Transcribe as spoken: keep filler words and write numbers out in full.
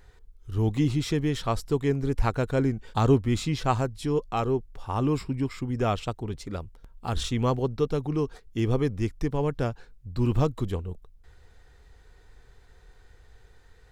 রোগী হিসেবে স্বাস্থ্যকেন্দ্রে থাকাকালীন আরও বেশি সাহায্য, আরও ভালো সুযোগ সুবিধা আশা করেছিলাম, আর সীমাবদ্ধতাগুলো এভাবে দেখতে পাওয়াটা দুর্ভাগ্যজনক।